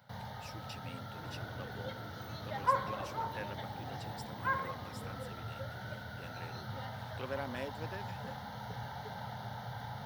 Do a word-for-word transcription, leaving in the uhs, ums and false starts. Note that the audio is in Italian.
sul cemento, diciamo, dopo, dopo la stagione sulla terra battuta ce ne sta ancora abbastanza evidente di Andrei Rublev. Troverà Medvedev